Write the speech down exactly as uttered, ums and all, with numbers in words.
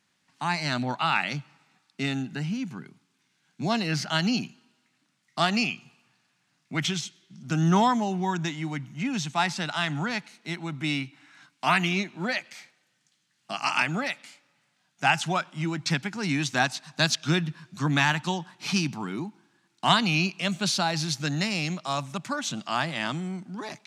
I am, or I, in the Hebrew. One is ani, ani, which is the normal word that you would use. If I said I'm Rick, it would be ani Rick. I'm Rick. That's what you would typically use. That's, that's good grammatical Hebrew. Ani emphasizes the name of the person. I am Rick.